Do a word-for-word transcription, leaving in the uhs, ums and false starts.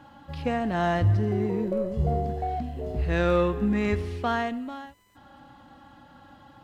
can I do? Help me find my